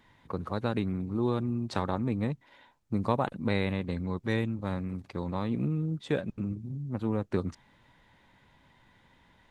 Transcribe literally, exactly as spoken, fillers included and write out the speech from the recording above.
còn có gia đình luôn chào đón mình ấy. Mình có bạn bè này để ngồi bên và kiểu nói những chuyện mặc dù là tưởng